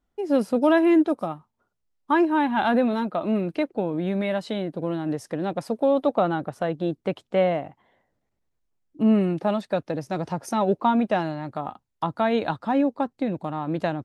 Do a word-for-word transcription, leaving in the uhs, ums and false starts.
そう、そこら辺とか。はいはいはい。あ、でもなんか、うん、結構有名らしいところなんですけど、なんかそことかなんか最近行ってきて、うん、楽しかったです。なんかたくさん丘みたいな、なんか赤い、赤い丘っていうのかなみたいな